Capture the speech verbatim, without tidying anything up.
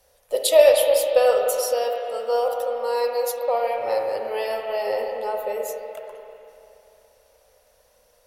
The church was built to serve the local miners, quarrymen and railway navvies.